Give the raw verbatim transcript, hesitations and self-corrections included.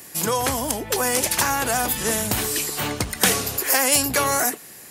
No way out of this. Thank God.